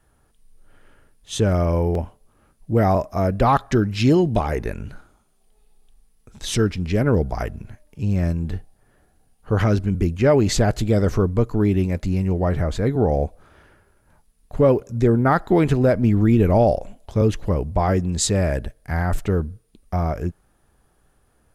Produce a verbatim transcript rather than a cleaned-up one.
So, well, uh, Doctor Jill Biden, Surgeon General Biden, and her husband, Big Joey, sat together for a book reading at the annual White House Egg Roll. Quote, "They're not going to let me read at all," close quote, Biden said after uh,